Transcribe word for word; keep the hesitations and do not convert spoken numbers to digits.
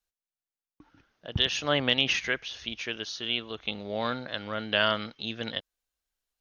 Additionally, many strips feature the city looking worn and run down even in